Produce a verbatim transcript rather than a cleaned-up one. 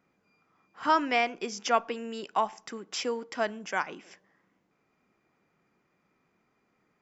Hermann is dropping me off to Chiltern Drive